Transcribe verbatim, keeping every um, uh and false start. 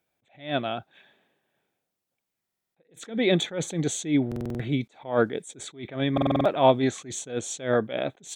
Hannah. It's going to be interesting to see where he targets this week. I mean, my gut obviously says Sarah Beth.